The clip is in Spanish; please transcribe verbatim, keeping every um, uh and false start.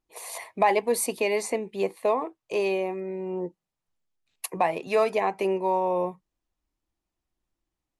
Vale, pues si quieres empiezo. Em, vale, yo ya tengo...